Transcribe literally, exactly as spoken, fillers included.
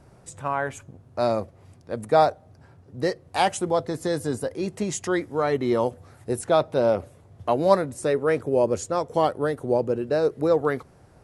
Tires. Uh, they've got, th actually what this is is the E T Street radial. It's got the, I wanted to say wrinkle wall, but it's not quite wrinkle wall, but it does, will wrinkle.